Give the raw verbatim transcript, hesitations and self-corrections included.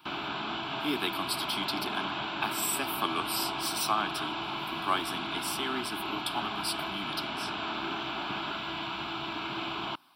Here they constituted an acephalous society comprising a series of autonomous communities.